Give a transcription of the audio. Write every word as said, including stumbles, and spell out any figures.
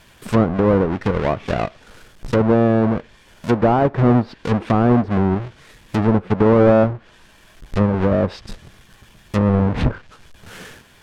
front door that we could have walked out. So then the guy comes and finds me. He's in a fedora and a vest, and